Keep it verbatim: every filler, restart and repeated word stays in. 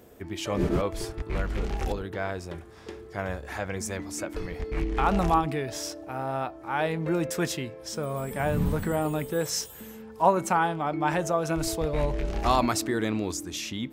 You'd be showing the ropes, learn from the older guys, and kind of have an example set for me. I'm the mongoose. Uh, I'm really twitchy, so like I look around like this all the time. I, my head's always on a swivel. Uh, my spirit animal is the sheep.